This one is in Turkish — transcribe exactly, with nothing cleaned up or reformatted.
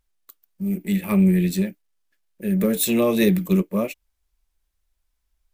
ilham verici. E, Birds in Row diye bir grup var.